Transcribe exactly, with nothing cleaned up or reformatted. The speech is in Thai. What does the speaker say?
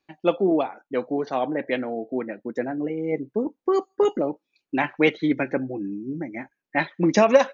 แล้วกูอะเดี๋ยวกูซ้อมเลยเปียโนกูเนี่ยกูจะนั่งเล่นปุ๊บปุ๊บปุ๊บแล้วนะเวทีมันจะหมุนอย่างเงี้ยนะมึงชอบเลย